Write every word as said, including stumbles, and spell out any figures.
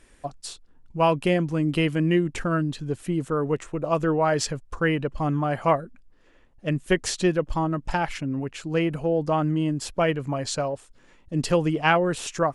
while gambling gave a new turn to the fever which would otherwise have preyed upon my heart, and fixed it upon a passion which laid hold on me in spite of myself, until the hour struck